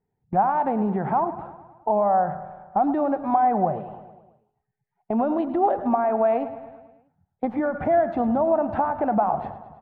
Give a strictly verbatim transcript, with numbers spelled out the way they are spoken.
God, I need your help, or I'm doing it my way. And when we do it my way, if you're a parent, you'll know what I'm talking about.